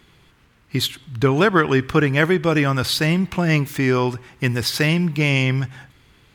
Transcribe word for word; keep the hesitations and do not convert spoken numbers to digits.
He's deliberately putting everybody on the same playing field in the same game